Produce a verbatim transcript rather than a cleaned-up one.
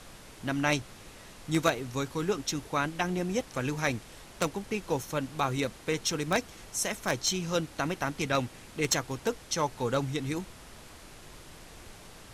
năm nay. Như vậy, với khối lượng chứng khoán đang niêm yết và lưu hành, Tổng công ty cổ phần bảo hiểm Petrolimex sẽ phải chi hơn tám mươi tám tỷ đồng để trả cổ tức cho cổ đông hiện hữu.